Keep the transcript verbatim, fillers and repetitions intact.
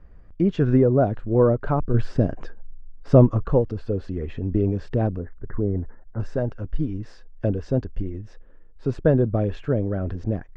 Each of the elect wore a copper cent, some occult association being established between a cent apiece and a centipede's, suspended by a string round his neck.